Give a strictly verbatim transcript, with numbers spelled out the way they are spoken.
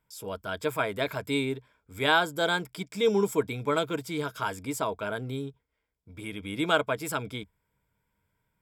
स्वताच्या फायद्याखातीर व्याज दरांत कितलीं म्हूण फटिंगपणां करचीं ह्या खाजगी सावकारांनी. भिरभिरी मारपाची सामकी.